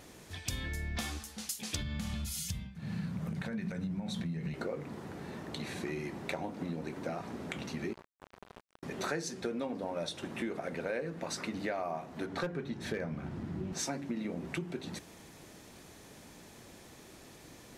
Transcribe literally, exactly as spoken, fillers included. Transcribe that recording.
L'Ukraine est un immense pays agricole qui fait quarante millions d'hectares cultivés. C'est très étonnant dans la structure agraire parce qu'il y a de très petites fermes, cinq millions de toutes petites fermes.